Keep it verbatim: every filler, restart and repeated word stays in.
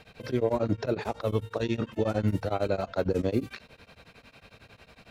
تستطيع أن تلحق بالطير وأنت على قدميك.